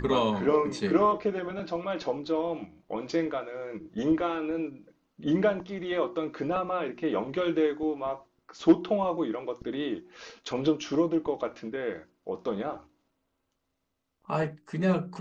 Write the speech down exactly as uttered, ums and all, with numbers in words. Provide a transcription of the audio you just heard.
그럼, 그런, 그치. 그렇게 되면은 정말 점점 언젠가는 인간은, 인간끼리의 어떤 그나마 이렇게 연결되고 막 소통하고 이런 것들이 점점 줄어들 것 같은데 어떠냐? 아, 그냥